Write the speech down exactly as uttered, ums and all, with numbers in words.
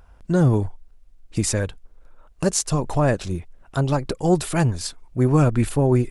"No," he said. "Let's talk quietly, and like the old friends we were before we